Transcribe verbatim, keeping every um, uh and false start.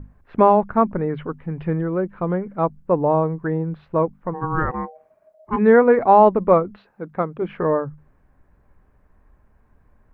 Small companies were continually coming up the long green slope from the river, and nearly all the boats had come to shore.